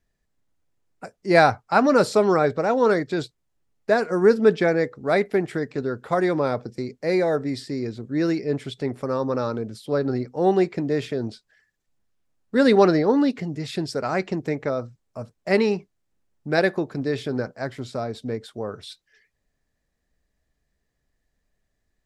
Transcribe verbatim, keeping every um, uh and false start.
Yeah, I'm going to summarize, but I want to just, that arrhythmogenic right ventricular cardiomyopathy, A R V C, is a really interesting phenomenon. And it's one of the only conditions, really one of the only conditions that I can think of, of any medical condition that exercise makes worse.